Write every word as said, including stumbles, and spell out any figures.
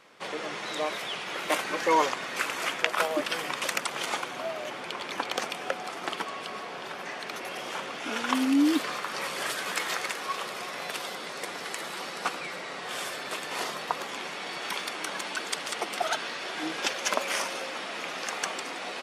Nó cho này.